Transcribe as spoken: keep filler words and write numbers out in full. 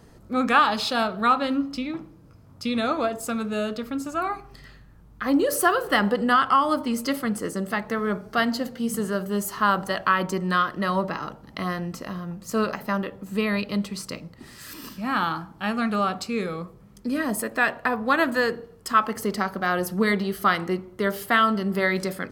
Well, gosh, uh, Robin, do you do you know what some of the differences are? I knew some of them, but not all of these differences. In fact, there were a bunch of pieces of this hub that I did not know about, and um, so I found it very interesting. Yeah, I learned a lot too. Yes, I thought uh, one of the topics they talk about is where do you find they they're found in very different